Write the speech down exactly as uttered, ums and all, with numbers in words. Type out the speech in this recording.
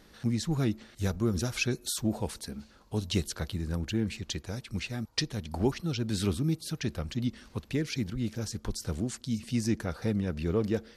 Mówi, słuchaj, ja byłem zawsze słuchowcem. Od dziecka, kiedy nauczyłem się czytać, musiałem czytać głośno, żeby zrozumieć, co czytam. Czyli od pierwszej, drugiej klasy podstawówki, fizyka, chemia, biologia,